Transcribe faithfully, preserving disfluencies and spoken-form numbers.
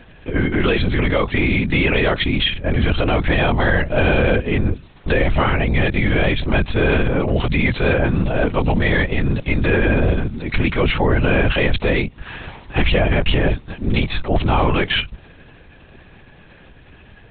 U, u leest natuurlijk ook die, die reacties en u zegt dan ook van ja, maar uh, in de ervaringen die u heeft met uh, ongedierte en uh, wat nog meer in, in de, de kliko's voor uh, G F T, heb je, heb je niet of nauwelijks